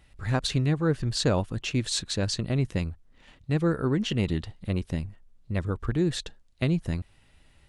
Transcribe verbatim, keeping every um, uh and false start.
Perhaps he never of himself achieved success in anything, never originated anything, never produced anything.